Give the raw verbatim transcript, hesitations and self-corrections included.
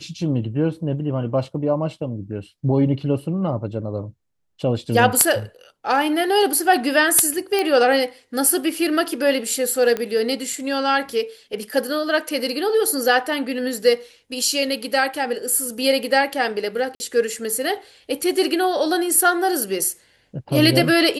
için mi gidiyoruz? Ne bileyim hani başka bir amaçla mı gidiyoruz? Boyunu kilosunu ne yapacaksın adamın? Ya Çalıştırdığın bu kişinin. se aynen öyle. Bu sefer güvensizlik veriyorlar. Hani nasıl bir firma ki böyle bir şey sorabiliyor? Ne düşünüyorlar ki? E bir kadın olarak tedirgin oluyorsun. Zaten günümüzde bir iş yerine giderken bile, ıssız bir yere giderken bile bırak iş görüşmesine. E tedirgin ol- olan insanlarız biz. E tabii Hele de canım. böyle